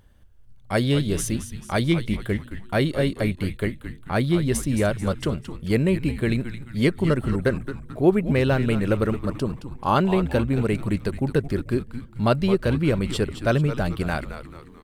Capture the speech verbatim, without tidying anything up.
IISc, ஐஐடிக்கள், ஐஐஐடிக்கள், IISER மற்றும் என்ஐடிக்களின் இயக்குநர்களுடன் Covid மேலாண்மை நிலவரம் மற்றும் ஆன்லைன் கல்வி முறை குறித்த கூட்டத்திற்கு மத்திய கல்வி அமைச்சர் தலைமை தாங்கினார்.